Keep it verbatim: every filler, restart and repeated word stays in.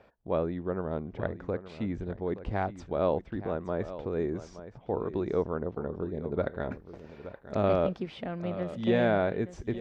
while you run around and try and collect cheese and avoid cats while Three Blind Mice plays horribly over and over and over again in the background. Uh, I think you've shown me this game. Yeah, it's it's